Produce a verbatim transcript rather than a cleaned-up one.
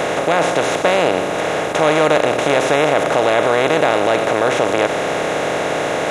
west of Spain. Toyota and P S A have collaborated on light commercial vehicles.